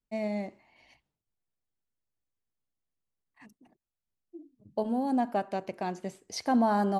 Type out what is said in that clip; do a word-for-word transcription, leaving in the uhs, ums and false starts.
えー思わなかったって感じです。しかもあの